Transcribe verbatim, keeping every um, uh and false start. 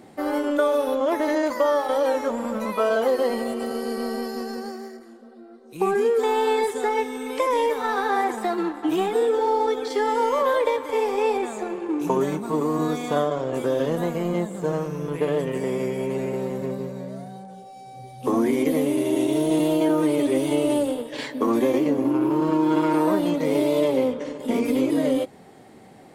ഉരയും